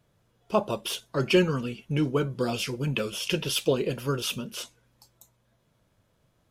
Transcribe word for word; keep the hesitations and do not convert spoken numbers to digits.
Pop-ups are generally new web browser windows to display advertisements.